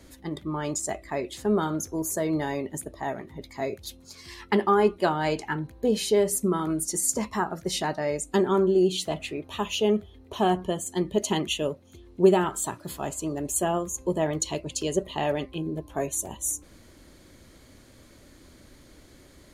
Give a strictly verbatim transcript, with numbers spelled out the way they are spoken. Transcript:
and mindset coach for mums, also known as the Parenthood Coach. And I guide ambitious mums to step out of the shadows and unleash their true passion, purpose, and potential without sacrificing themselves or their integrity as a parent in the process.